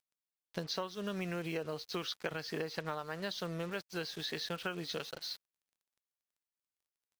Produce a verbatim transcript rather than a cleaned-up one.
Tan sols una minoria dels turcs que resideixen a Alemanya són membres d'associacions religioses.